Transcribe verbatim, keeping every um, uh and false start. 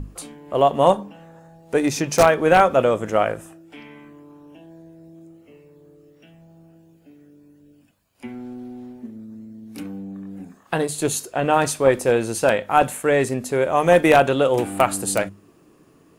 a lot more, but you should try it without that overdrive. And it's just a nice way to, as I say, add phrase into it, or maybe add a little faster second.